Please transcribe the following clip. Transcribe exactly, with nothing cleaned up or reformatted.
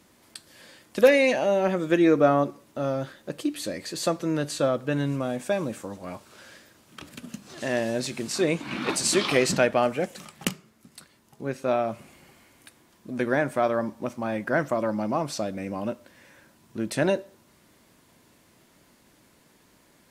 Today uh, I have a video about uh, a keepsake. It's something that's uh, been in my family for a while. And as you can see, it's a suitcase type object with uh, the grandfather, with my grandfather on my mom's side name on it, Lieutenant